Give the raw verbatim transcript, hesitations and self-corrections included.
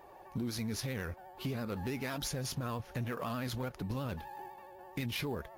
Losing his hair, he had a big abscess mouth and her eyes wept blood. In short,